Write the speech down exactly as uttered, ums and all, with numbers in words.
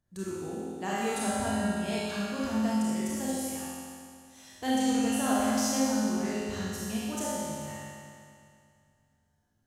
누르고 라디오 전파문 위에 광고 담당자를 찾아주세요. 딴지그룹에서 당신의 광고를 방송에 꽂아드립니다.